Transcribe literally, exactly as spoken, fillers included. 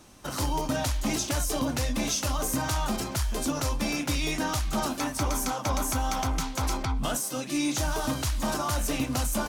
خوبه هیچ کس رو نمیشناسم، تو رو میبینم قهر تو سواسم، مست و گیجم منو از این مسئله